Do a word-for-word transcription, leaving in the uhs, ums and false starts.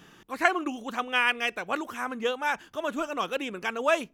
ก็ใช่มึงดูกูทำงานไงแต่ว่าลูกค้ามันเยอะมากก็มาช่วยกันหน่อยก็ดีเหมือนกันนะเว้ย